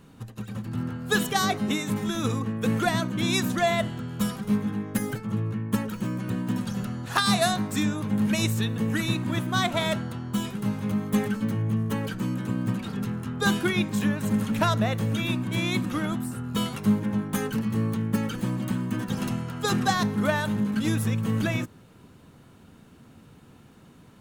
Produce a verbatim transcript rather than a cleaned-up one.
The sky is blue, the ground is red. I undo masonry with my head. The creatures come at me in groups. The background music plays.